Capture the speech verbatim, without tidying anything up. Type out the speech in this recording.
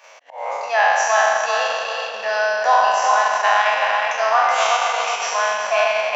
Yeah, it's one eight. The dog is one nine. The one seven six is one ten.